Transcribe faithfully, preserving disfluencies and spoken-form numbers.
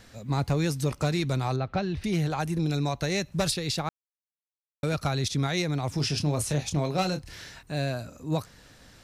معناتها يصدر قريبا على الأقل، فيه العديد من المعطيات، برشا إشاعات المواقع الاجتماعية ما نعرفوش شنو هو الصحيح شنو هو الغلط. آه وقت